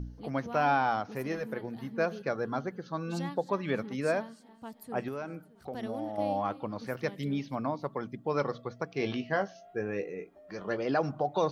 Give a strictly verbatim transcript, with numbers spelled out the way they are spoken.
como esta serie de preguntitas que además de que son un poco divertidas, ayudan como a conocerte a ti mismo, ¿no? O sea, por el tipo de respuesta que elijas, te de, que revela un poco